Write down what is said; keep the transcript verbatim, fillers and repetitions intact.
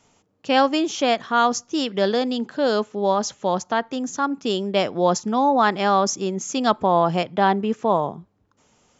Kelvin shared how steep the learning curve was for starting something that was no one else in Singapore had done before